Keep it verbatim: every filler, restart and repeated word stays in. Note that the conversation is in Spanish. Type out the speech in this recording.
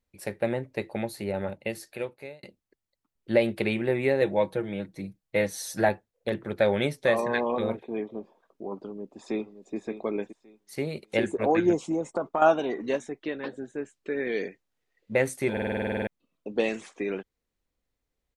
Exactamente, ¿cómo se llama? Es creo que La increíble vida de Walter Mitty. Es la, el protagonista es el Oh, la actor. increíble. Walter Mitty, sí, sí sé cuál es. Sí, Sí, el sé- Oye, protagonista. sí está padre. Ya sé quién es. Es este Ben Stiller. Ben Stiller.